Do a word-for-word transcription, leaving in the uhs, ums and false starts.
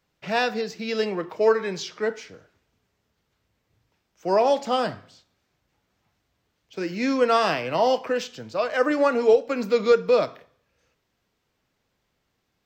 have his healing recorded in Scripture for all times. So that you and I and all Christians, everyone who opens the good book,